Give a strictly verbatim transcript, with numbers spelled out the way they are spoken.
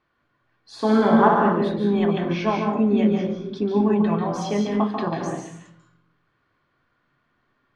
Son nom rappelle le souvenir de Jean Hunyadi qui mourut dans l'ancienne forteresse.